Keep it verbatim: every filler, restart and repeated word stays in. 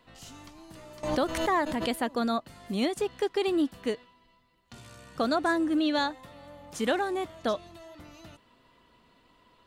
ドクター竹迫のミュージッククリニック。この番組はチロロネット、